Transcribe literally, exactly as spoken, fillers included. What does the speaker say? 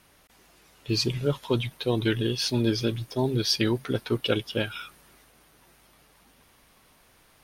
Les éleveurs producteurs de lait sont des habitants de ces hauts plateaux calcaires.